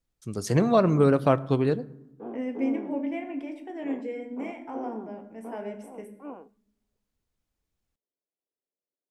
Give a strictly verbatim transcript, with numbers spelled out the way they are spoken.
Aslında senin var mı böyle farklı hobileri? Ee, benim hobilerime geçmeden önce ne alanda mesela web sitesi